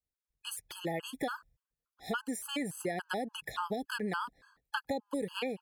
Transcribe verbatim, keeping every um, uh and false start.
کھلاڑی کا حد سے زیادہ دکھاوا کرنا تکبر ہے۔